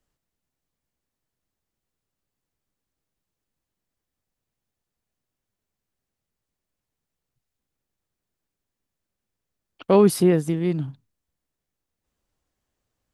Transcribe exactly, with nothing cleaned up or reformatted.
Uy, sí, es divino.